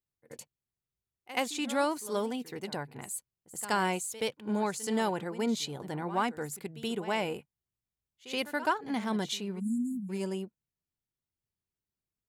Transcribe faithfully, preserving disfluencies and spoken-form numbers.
As she drove slowly through the darkness, the sky spit more snow at her windshield than her wipers could beat away. She had forgotten how much she really